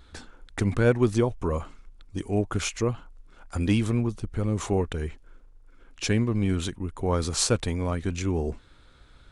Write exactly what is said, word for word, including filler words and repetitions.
Compared with the opera, the orchestra, and even with the pianoforte, chamber music requires a setting like a jewel.